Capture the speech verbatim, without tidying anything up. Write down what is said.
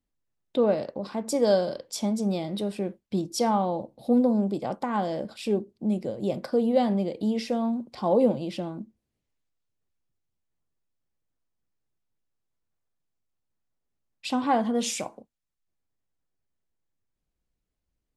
对，我还记得前几年就是比较轰动比较大的是那个眼科医院那个医生陶勇医生。伤害了他的手。